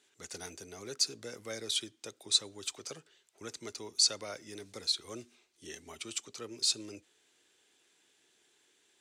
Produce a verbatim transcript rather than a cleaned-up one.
በትናንትናው ዕለት በቫይረሱ የተጠቁ ሰዎች ቁጥር ሁለት መቶ ሰባ የነበረ ሲሆን የሟቾች ቁጥርም ስምንት